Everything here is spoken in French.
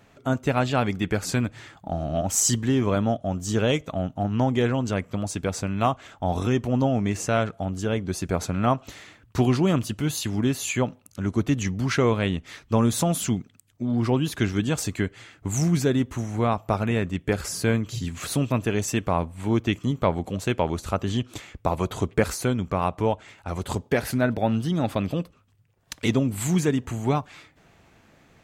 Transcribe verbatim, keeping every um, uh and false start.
interagir avec des personnes en, en ciblé vraiment en direct, en, en engageant directement ces personnes-là, en répondant aux messages en direct de ces personnes-là, pour jouer un petit peu, si vous voulez, sur le côté du bouche à oreille, dans le sens où aujourd'hui, ce que je veux dire, c'est que vous allez pouvoir parler à des personnes qui sont intéressées par vos techniques, par vos conseils, par vos stratégies, par votre personne ou par rapport à votre personal branding en fin de compte. Et donc, vous allez pouvoir